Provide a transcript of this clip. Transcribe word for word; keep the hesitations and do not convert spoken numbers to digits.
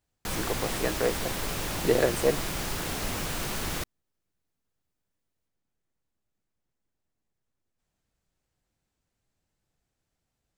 cinco por ciento estas deben ser.